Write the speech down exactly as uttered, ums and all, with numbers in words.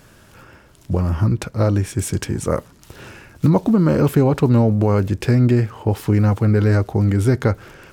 Bwana Hunt alisisitiza. Na makumi maelfu ya watu wameombwa wajitenge, hofu inapoendelea kuongezeka